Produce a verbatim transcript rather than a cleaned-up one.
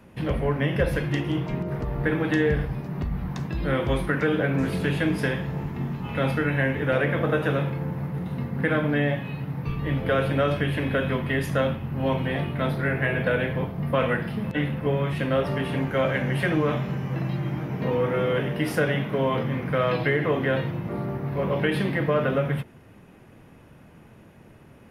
Afford नहीं कर सकती थी। फिर मुझे हॉस्पिटल एडमिनिस्ट्रेशन से ट्रांसपोर्ट हैंड इदारे का पता चला। फिर हमने इनका शहनाज पेशेंट का जो केस था वो हमने ट्रांसपोर्ट हैंड इदारे को फॉरवर्ड किया। एक को शहनाज पेशेंट का एडमिशन हुआ और इक्कीस तारीख को इनका ऑपरेट हो गया और ऑपरेशन के बाद अल्लाह कुछ